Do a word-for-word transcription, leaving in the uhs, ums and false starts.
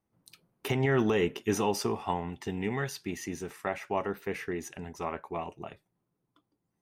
Kinnear Lake is also home to numerous species of freshwater fisheries and exotic wildlife.